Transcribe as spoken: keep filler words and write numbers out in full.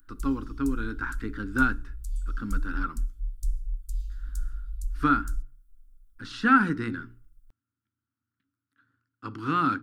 تتطور تطور إلى تحقيق الذات قمة الهرم. فالشاهد هنا أبغاك